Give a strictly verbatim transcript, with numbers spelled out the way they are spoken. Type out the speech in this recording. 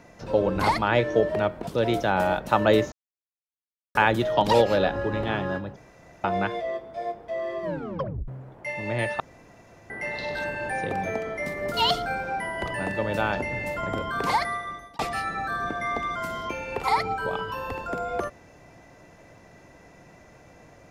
โทนนะครับมาให้ครบนะครับเพื่อที่จะทำอะไรท้ายึดของโลกเลยแหละพูดง่ายๆนะมันฟังนะมันไม่ให้ขับเซ็งเลยนั้นก็ไม่ได้ไม่เถอะดีกว่า